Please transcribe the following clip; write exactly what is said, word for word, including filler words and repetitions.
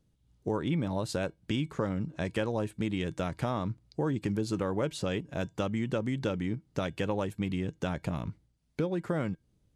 or email us at b crone at get a life media dot com, or you can visit our website at w w w dot get a life media dot com. Billy Crone.